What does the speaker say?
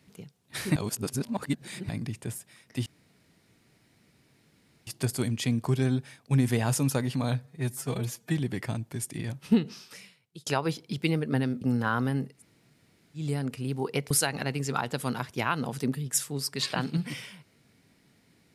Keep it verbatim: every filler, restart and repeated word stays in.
dir. Aus, dass das mache ich eigentlich, dass dich, dass du im Jane Goodall-Universum, sage ich mal, jetzt so als Billy bekannt bist eher. Ich glaube, ich, ich bin ja mit meinem Namen Lilian Glebow, ich muss sagen, allerdings im Alter von acht Jahren auf dem Kriegsfuß gestanden.